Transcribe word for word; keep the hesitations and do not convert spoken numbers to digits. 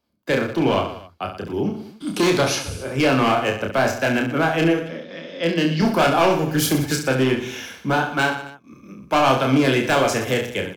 Tervetuloa, Atte Blom. Kiitos. Hienoa, että pääsit tänne. Mä ennen, ennen Jukan alkukysymystä, niin mä, mä palautan mieliin tällaisen hetken.